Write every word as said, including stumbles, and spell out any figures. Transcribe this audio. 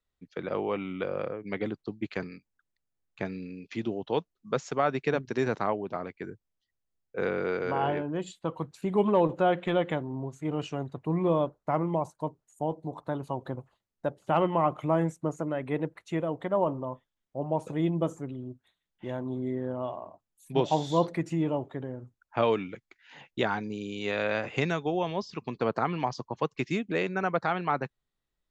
في الأول آه، المجال الطبي كان كان فيه ضغوطات، بس بعد كده مم. ابتديت أتعود على كده. آه، معلش انت كنت في جملة قلتها كده كان مثيرة شوية، انت بتقول بتتعامل مع ثقافات مختلفة وكده، انت بتتعامل مع كلاينتس مثلا أجانب كتير أو كده، ولا هم مصريين بس ال... يعني آه، في بص محافظات كتيرة وكده يعني؟ هقول لك. يعني آه، هنا جوه مصر كنت بتعامل مع ثقافات كتير، لأن أنا بتعامل مع